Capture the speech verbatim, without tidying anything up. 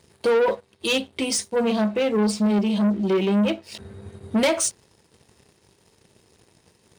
तो एक टीस्पून यहाँ पे रोजमेरी हम ले लेंगे। नेक्स्ट